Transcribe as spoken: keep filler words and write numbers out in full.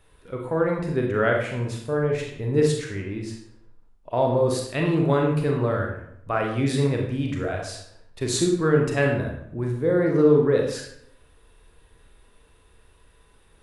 According to the directions furnished in this treatise, almost anyone can learn, by using a bee dress, to superintend them with very little risk.